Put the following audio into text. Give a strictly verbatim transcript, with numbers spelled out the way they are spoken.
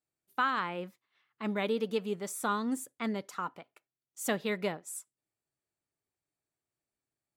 five, I'm ready to give you the songs and the topic. So here goes.